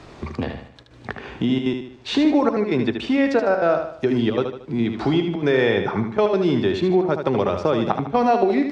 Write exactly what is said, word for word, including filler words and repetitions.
네. 이 신고를 한 게 이제 피해자 이, 여, 이 부인분의 남편이 이제 신고를 했던 거라서 이 남편하고 일